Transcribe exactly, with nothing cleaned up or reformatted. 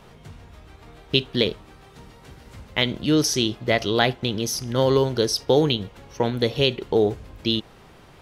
Hit play. And you'll see that lightning is no longer spawning from the head or the